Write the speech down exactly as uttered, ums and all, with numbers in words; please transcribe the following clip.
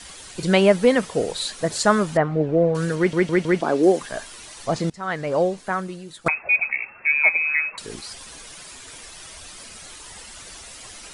It may have been, of course, that some of them were worn rid rid rid rid by water, but in time they all found a use.